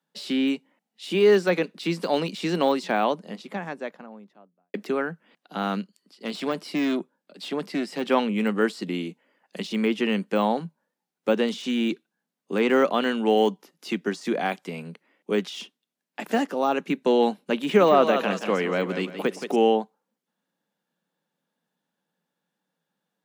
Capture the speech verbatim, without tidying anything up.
she she is like a she's the only she's an only child, and she kind of has that kind of only child vibe to her. Um, and she went to she went to Sejong University, and she majored in film, but then she later unenrolled to pursue acting, which I feel like a lot of people like you hear a lot of that kind of story, right? Where they quit school.